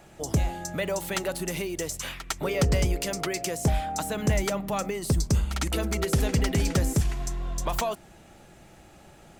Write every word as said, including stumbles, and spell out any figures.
Middle finger to the haters. When you're there, you can break us. As I'm there, young part means you. You can be disturbing the neighbors. My fault.